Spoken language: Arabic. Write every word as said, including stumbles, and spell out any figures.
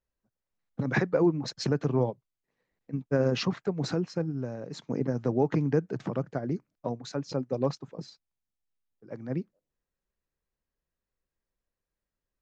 انا بحب قوي مسلسلات الرعب. انت شفت مسلسل آه، اسمه ايه ده، ذا ووكينج ديد؟ اتفرجت عليه؟ او مسلسل ذا لاست اوف اس الاجنبي؟